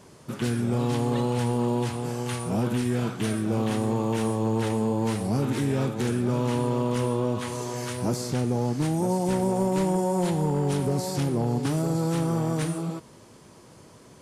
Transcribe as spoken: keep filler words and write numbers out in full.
The Lord, worthy of the Lord, worthy of the Lord. Assalamu, assalamu.